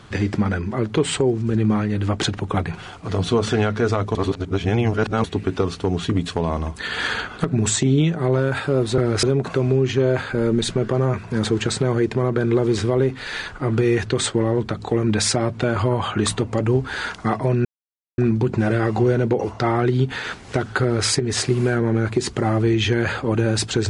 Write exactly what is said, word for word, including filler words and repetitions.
hejtmanem. Ale to jsou minimálně dva předpoklady. A tam jsou asi nějaké zákony, že jiným věrném zastupitelstvo musí být svoláno. Tak musí, ale vzhledem k tomu, že my jsme pana současného hejtmana Bendla vyzvali, aby to svolalo tak kolem desátého listopadu a on buď nereaguje nebo otálí, tak si myslíme a máme taky zprávy, že O D S přes